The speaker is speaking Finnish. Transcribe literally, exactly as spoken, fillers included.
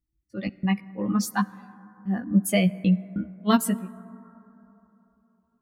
näkökulmasta. Mutta se, että lapset